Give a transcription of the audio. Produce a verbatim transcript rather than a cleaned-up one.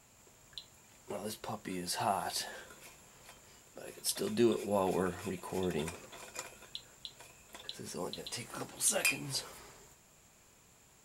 Well, this puppy is hot, but I can still do it while we're recording. This is only going to take a couple seconds.